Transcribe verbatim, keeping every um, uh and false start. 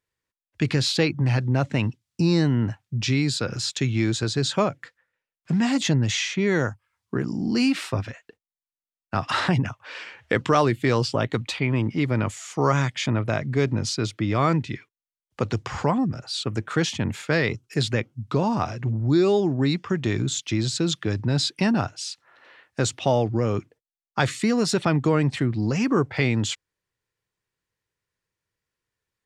because Satan had nothing in Jesus to use as his hook. Imagine the sheer relief of it. Now, I know, it probably feels like obtaining even a fraction of that goodness is beyond you. But the promise of the Christian faith is that God will reproduce Jesus' goodness in us. As Paul wrote, I feel as if I'm going through labor pains.